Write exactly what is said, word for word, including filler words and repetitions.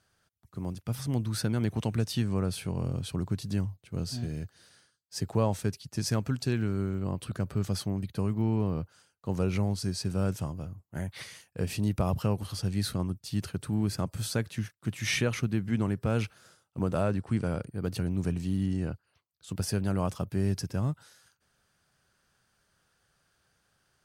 comment dire, pas forcément douce amère, mais contemplative, voilà, sur, euh, sur le quotidien. Tu vois, c'est, ouais. c'est quoi, en fait, quitter. C'est un peu le, le, un truc un peu façon Victor Hugo, euh, quand Valjean s'évade, enfin, bah, ouais, euh, finit par après reconstruire sa vie sous un autre titre et tout. C'est un peu ça que tu, que tu cherches au début dans les pages, en mode, ah, du coup, il va, il va bâtir une nouvelle vie, euh, son passé va venir le rattraper, et cetera.